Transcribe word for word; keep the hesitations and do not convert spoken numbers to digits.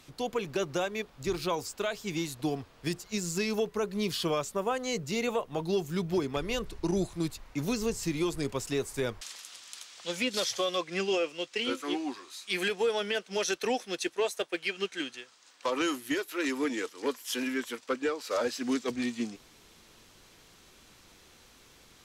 Тополь годами держал в страхе весь дом. Ведь из-за его прогнившего основания дерево могло в любой момент рухнуть и вызвать серьезные последствия. Но видно, что оно гнилое внутри. Это и, ужас. И в любой момент может рухнуть и просто погибнут люди. Порыв ветра, его нет. Вот сегодня ветер поднялся, а если будет обледенение?